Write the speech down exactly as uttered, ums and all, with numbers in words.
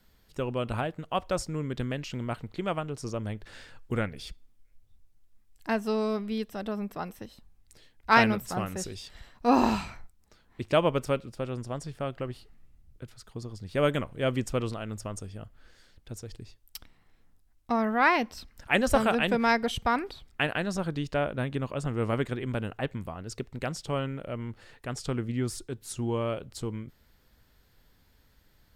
darüber unterhalten, ob das nun mit dem menschengemachten Klimawandel zusammenhängt oder nicht. Also wie zwanzig zwanzig. einundzwanzig. Oh. Ich glaube aber zwanzig zwanzig war, glaube ich, etwas Größeres nicht. Ja, aber genau, ja, wie zwanzig einundzwanzig, ja. Tatsächlich. Alright. Eine Sache, Dann sind ein, wir mal gespannt. Ein, eine Sache, die ich da dahingehend noch äußern will, weil wir gerade eben bei den Alpen waren. Es gibt einen ganz tollen, ähm, ganz tolle Videos äh, zur, zum